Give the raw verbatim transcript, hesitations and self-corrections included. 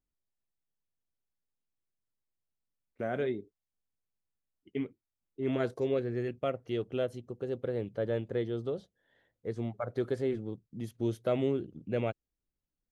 Claro, y, y, y más como ese es el partido clásico que se presenta ya entre ellos dos, es un partido que se dispu- disputa muy,